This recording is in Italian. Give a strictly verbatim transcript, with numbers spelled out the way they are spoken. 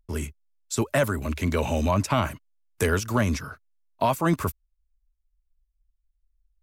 so everyone can go home on time. There's Grainger, offering prof-